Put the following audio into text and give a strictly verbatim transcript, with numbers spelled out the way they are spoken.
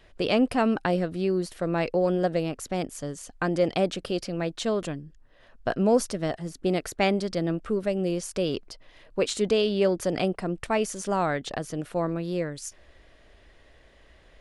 The income I have used for my own living expenses and in educating my children, but most of it has been expended in improving the estate, which today yields an income twice as large as in former years.